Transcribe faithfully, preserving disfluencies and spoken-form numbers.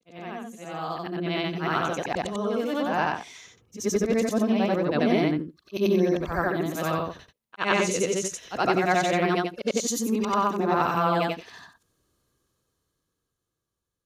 myself, and then I just get totally with that. Just because when like women in your department, so I just, it's just about being frustrating. It's just me talking about how like